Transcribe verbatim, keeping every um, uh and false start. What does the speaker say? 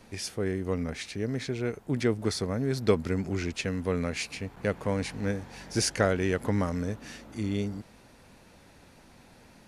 i swojej wolności. Ja myślę, że udział w głosowaniu jest dobrym użyciem wolności, jakąśmy zyskali, jaką mamy i